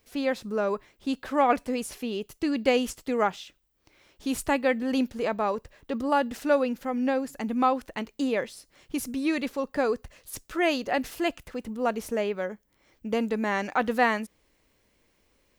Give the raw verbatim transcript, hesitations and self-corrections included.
fierce blow, he crawled to his feet, too dazed to rush. He staggered limply about, the blood flowing from nose and mouth and ears, his beautiful coat sprayed and flecked with bloody slaver. Then the man advanced